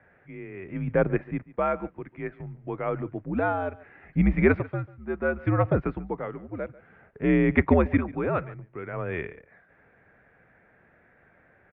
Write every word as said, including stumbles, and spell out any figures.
que evitar decir Paco porque es un vocablo popular, y ni siquiera es ofensa, de decir una ofensa, es un vocablo popular, eh, que es como decir un weón en un programa de